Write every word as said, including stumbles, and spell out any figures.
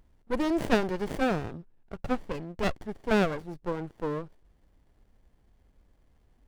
Within sound of the farm, a coffin decked with flowers was borne forth.